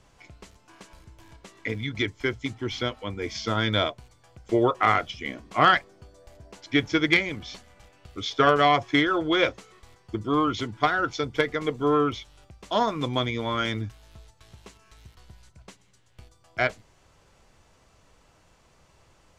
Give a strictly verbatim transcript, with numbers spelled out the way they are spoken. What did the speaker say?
and you get fifty percent when they sign up for OddsJam. All right, let's get to the games. We'll start off here with the Brewers and Pirates. I'm taking the Brewers on the money line at